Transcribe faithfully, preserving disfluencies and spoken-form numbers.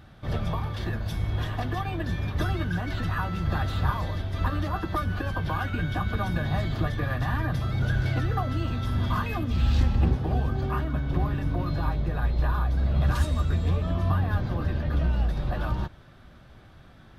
Boxes. And don't even don't even mention how these guys shower. I mean, they have to probably fill up a body and dump it on their heads like they're an animal. And you know me, I only shit in bowls. I am a toilet bowl guy till I die. And I am a brigade. My asshole is clean and a